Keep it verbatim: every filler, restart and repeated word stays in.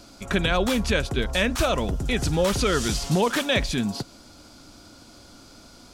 Canal Winchester and Tuttle. It's more service, more connections.